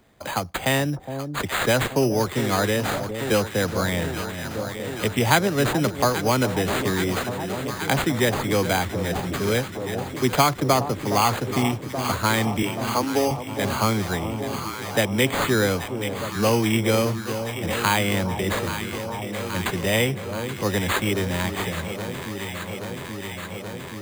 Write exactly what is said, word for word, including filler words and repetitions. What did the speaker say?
how ten successful working artists built their brand. If you haven't listened to part one of this series, I suggest you go back and listen to it. We talked about the philosophy behind being humble and hungry, that mixture of low ego and high ambition. And today, we're going to see it in action.